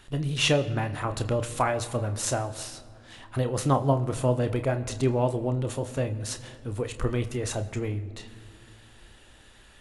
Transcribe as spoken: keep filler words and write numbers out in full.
Then he showed men how to build fires for themselves, and it was not long before they began to do all the wonderful things of which Prometheus had dreamed.